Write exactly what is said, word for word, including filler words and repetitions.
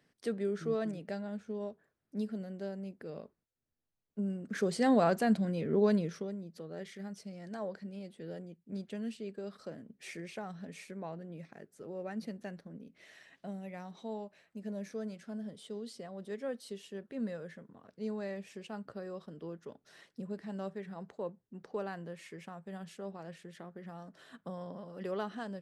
就比如说你刚刚说你可能的那个，嗯，首先我要赞同你，如果你说你走在时尚前沿，那我肯定也觉得你你真的是一个很时尚、很时髦的女孩子，我完全赞同你。嗯，然后你可能说你穿的很休闲，我觉得这其实并没有什么，因为时尚可有很多种，你会看到非常破破烂的时尚，非常奢华的时尚，非常呃流浪汉的